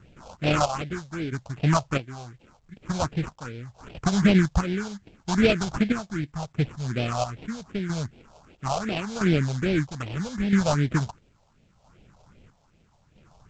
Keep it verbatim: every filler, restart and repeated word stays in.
어, 아들도 이렇게 고맙다고 생각했을 거예요. 동생 입학은 우리 아들 초등학교 입학했습니다. 신입생은 나온 할머니였는데 이거 나오는 편이 좀